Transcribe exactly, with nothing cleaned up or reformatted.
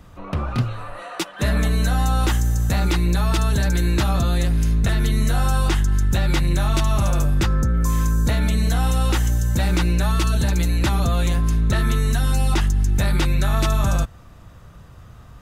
Let me know, let me know, let me know, yeah. Let me know, let me know. Let me know, let me know, let me know, yeah. Let me know, let me know.